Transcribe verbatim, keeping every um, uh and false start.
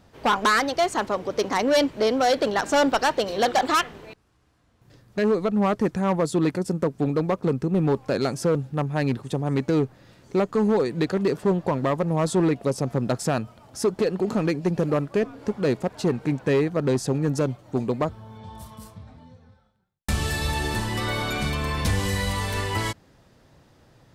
quảng bá những cái sản phẩm của tỉnh Thái Nguyên đến với tỉnh Lạng Sơn và các tỉnh lân cận khác. Ngày hội văn hóa thể thao và du lịch các dân tộc vùng Đông Bắc lần thứ mười một tại Lạng Sơn năm hai nghìn không trăm hai mươi tư là cơ hội để các địa phương quảng bá văn hóa du lịch và sản phẩm đặc sản. Sự kiện cũng khẳng định tinh thần đoàn kết, thúc đẩy phát triển kinh tế và đời sống nhân dân vùng Đông Bắc.